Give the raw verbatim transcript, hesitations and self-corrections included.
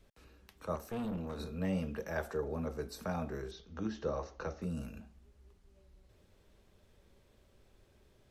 Coffeen was named after one of its founders, Gustave Coffeen.